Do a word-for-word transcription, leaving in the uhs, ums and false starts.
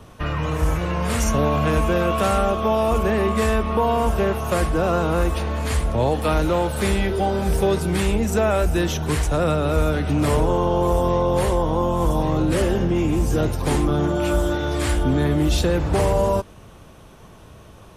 صاحب قباله باغ فدک با غلافی قنفذ میزدش کتک، ناله میزد کمک نمیشه با